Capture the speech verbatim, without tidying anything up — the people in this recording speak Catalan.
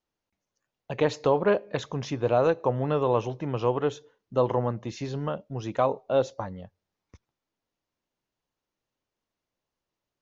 Aquesta obra és considerada com una de les últimes obres del romanticisme musical a Espanya.